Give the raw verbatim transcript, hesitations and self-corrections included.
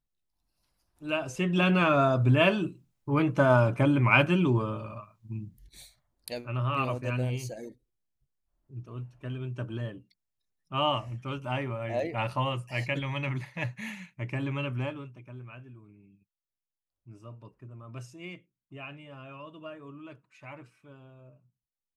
لا، سيب لي انا بلال، وانت كلم عادل وانا يا ابني هو هعرف ده اللي يعني انا ايه. لسه قايله. انت قلت كلم انت بلال. اه انت قلت ايوه ايوه، ايوه. يعني خلاص هكلم انا بلال. هكلم انا بلال وانت كلم عادل، ونظبط كده. ما بس ايه يعني، هيقعدوا بقى يقولوا لك مش عارف آه،